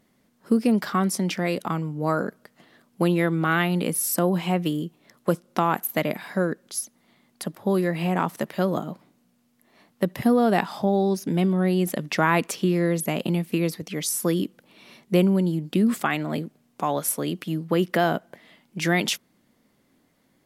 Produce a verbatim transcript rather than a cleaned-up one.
Who can concentrate on work when your mind is so heavy with thoughts that it hurts to pull your head off the pillow? The pillow that holds memories of dried tears that interferes with your sleep. Then when you do finally fall asleep, you wake up drenched.